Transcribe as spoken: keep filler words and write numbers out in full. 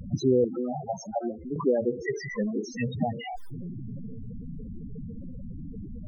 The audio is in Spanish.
ha sido de todas las áreas nucleares existentes en España.